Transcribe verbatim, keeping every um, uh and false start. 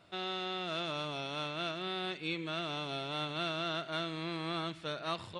ماء فأخرج